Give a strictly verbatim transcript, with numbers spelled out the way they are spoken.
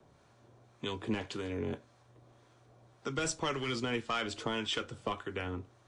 you know, connect to the internet. The best part of Windows ninety-five is trying to shut the fucker down.